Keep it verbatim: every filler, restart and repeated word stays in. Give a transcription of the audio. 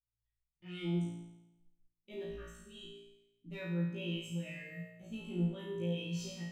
And in the past week, there were days where I think in one day she had